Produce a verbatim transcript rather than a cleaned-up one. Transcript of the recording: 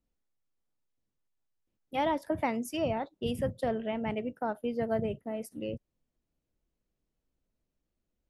यार आजकल फैंसी है यार, यही सब चल रहा है। मैंने भी काफी जगह देखा है इसलिए।